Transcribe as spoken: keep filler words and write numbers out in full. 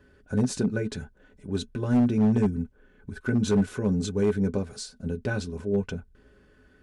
An instant later, it was blinding noon, with crimson fronds waving above us and a dazzle of water.